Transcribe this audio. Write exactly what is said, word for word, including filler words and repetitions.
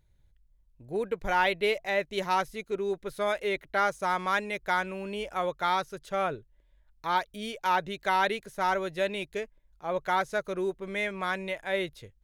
Good Friday ऐतिहासिक रूपसँ एकटा सामान्य कानूनी अवकाश छल आ ई आधिकारिक सार्वजनिक अवकाशक रूपमे मान्य अछि।